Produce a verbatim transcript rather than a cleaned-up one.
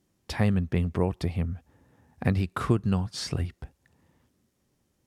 Tamar being brought to him, and he could not sleep.